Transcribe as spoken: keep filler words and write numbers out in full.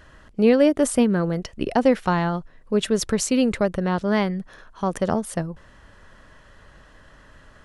Nearly at the same moment, the other file, which was proceeding toward the Madeleine, halted also.